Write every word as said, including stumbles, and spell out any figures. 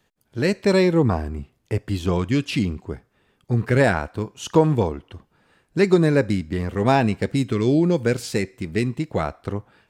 Lettera ai Romani, episodio cinque. Un creato sconvolto. Leggo nella Bibbia in Romani capitolo uno, versetti ventiquattro